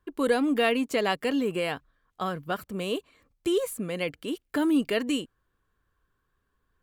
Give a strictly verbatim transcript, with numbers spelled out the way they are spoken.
پورم گاڑی چلا کر لے گیا اور وقت میں تیس منٹ کی کمی کر دی۔